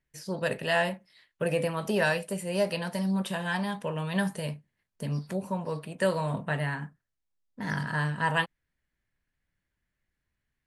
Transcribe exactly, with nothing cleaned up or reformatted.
es súper clave porque te motiva, ¿viste? Ese día que no tenés muchas ganas, por lo menos te, te empuja un poquito como para nada, a- arrancar.